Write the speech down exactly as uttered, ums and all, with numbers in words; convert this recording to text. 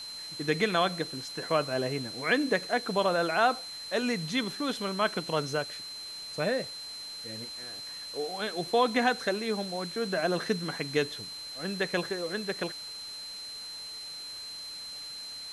اذا قلنا وقف الاستحواذ على هنا، وعندك اكبر الالعاب اللي تجيب فلوس من المايكرو ترانزاكشن. صحيح يعني، وفوقها تخليهم موجوده على الخدمه حقتهم، وعندك الخ... وعندك الخ...